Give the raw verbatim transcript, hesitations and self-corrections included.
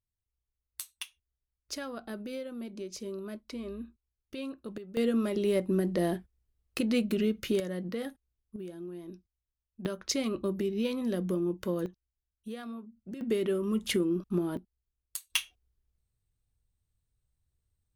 Cawa abiro me odiechieng’ matin piny obibedo maliet mada ki digri piero adek wi ang'wen, dok ceng obirieny labongo pol, yamo bibedo mucung mot.